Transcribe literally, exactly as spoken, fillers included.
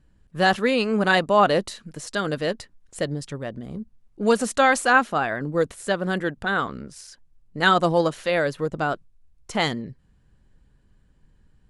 "That ring, when I bought it, the stone of it," said Mister Redmain, "was a star sapphire and worth seven hundred pounds. Now the whole affair is worth about ten."